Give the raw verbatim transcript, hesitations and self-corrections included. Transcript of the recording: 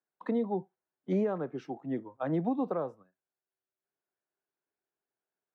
книгу, и я напишу книгу. Они будут разные?